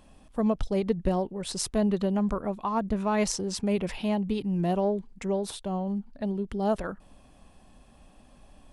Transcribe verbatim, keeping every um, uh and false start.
From a plated belt were suspended a number of odd devices made of hand-beaten metal, drill stone, and loop leather.